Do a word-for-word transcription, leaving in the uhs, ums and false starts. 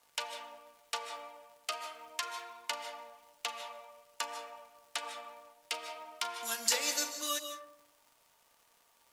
One day the moon